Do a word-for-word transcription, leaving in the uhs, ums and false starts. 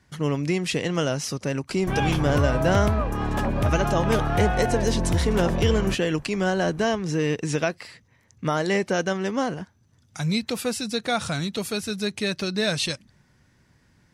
אנחנו לומדים שאין מה לעשות, האלוקים תמיד מעל האדם, אבל אתה אומר, עצם זה שצריכים להבהיר לנו שהאלוקים מעל האדם, זה, זה רק מעלה את האדם למעלה. אני תופס את זה ככה, אני תופס את זה כי אתה יודע ש...